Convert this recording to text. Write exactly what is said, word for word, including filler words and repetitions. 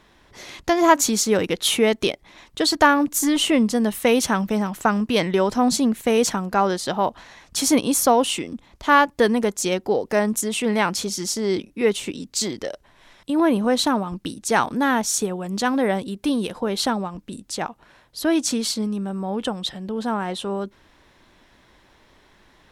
但是它其实有一个缺点，就是当资讯真的非常非常方便，流通性非常高的时候，其实你一搜寻，它的那个结果跟资讯量其实是乐曲一致的。因为你会上网比较，那写文章的人一定也会上网比较，所以其实你们某种程度上来说，